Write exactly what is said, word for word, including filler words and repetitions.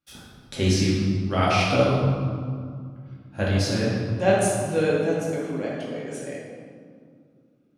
Casey Rashto? How do you say it? That's the that's the correct way to say it.